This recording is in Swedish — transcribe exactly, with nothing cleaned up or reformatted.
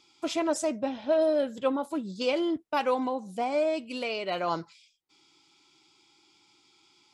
får känna sig behövd och man får hjälpa dem och vägleda dem.